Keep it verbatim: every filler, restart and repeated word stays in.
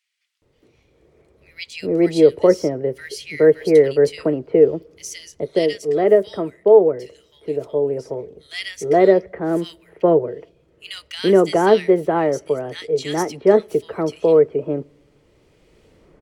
Let me read you a portion of this verse here, verse twenty-two. It says, let us come forward to the Holy of Holies. Let us come forward. You know, God's desire for us is not just to come forward to Him